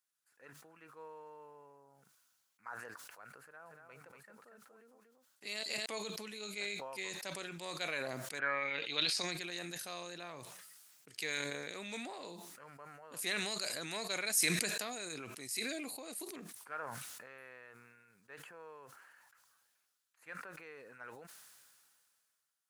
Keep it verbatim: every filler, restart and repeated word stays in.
el público... ¿Más del cuánto será? ¿Un veinte por ciento del público? Es, es poco el público que, poco. que está por el modo carrera, pero igual es fome que lo hayan dejado de lado. Porque es un buen modo. Es un buen modo. Al final el modo, el modo carrera siempre estaba desde los principios de los juegos de fútbol. Claro. Eh, de hecho, siento que en algún